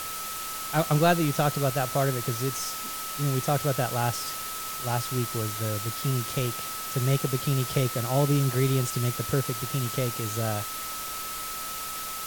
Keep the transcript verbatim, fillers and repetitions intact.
I, I'm glad that you talked about that part of it, because it's, you know, we talked about that last last week, was the bikini cake. To make a bikini cake and all the ingredients to make the perfect bikini cake is uh,